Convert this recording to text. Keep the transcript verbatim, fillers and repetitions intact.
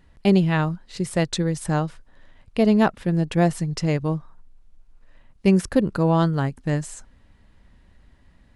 Anyhow, she said to herself, getting up from the dressing table, things couldn't go on like this.